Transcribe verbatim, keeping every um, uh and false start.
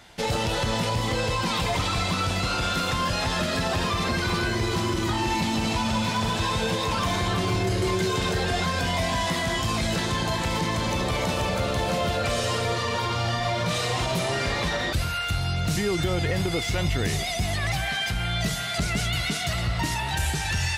Feel good end of the century.